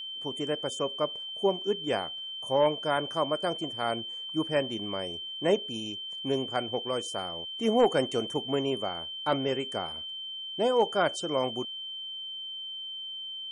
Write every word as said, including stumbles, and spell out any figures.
ผู้ที่ได้ประสบกับความอึดอยากของการเข้ามาตั้งถิ่นฐานอยู่แผ่นดินใหม่ในปีหนึ่งพันหกร้อยยี่สิบที่ฮู้กันจนทุกมื้อนี้ว่าอเมริกาในโอกาสฉลองบุตร